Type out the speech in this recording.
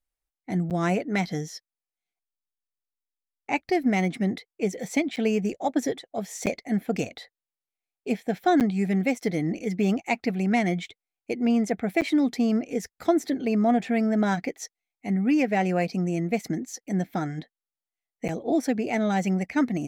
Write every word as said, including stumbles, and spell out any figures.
and why it matters. Active management is essentially the opposite of set and forget. If the fund you've invested in is being actively managed, it means a professional team is constantly monitoring the markets and re-evaluating the investments in the fund. They'll also be analysing the companies